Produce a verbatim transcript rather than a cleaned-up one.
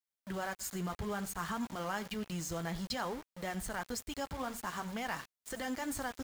dua ratus lima puluhan saham melaju di zona hijau dan seratus tiga puluhan saham merah, sedangkan seratus